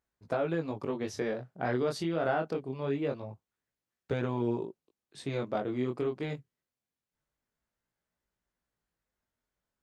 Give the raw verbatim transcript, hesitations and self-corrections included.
Rentable no creo que sea. Algo así barato que uno diga, no. Pero, sin embargo, yo creo que